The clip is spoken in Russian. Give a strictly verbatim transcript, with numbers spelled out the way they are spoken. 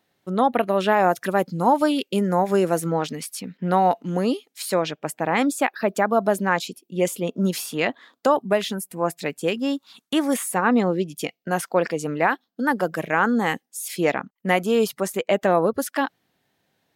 но продолжаю открывать новые и новые возможности. Но мы все же постараемся хотя бы обозначить, если не все, то большинство стратегий, и вы сами увидите, насколько Земля многогранная сфера. Надеюсь, после этого выпуска